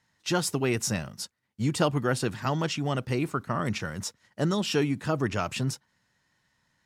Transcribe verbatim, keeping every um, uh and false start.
Just the way it sounds. You tell Progressive how much you want to pay for car insurance, and they'll show you coverage options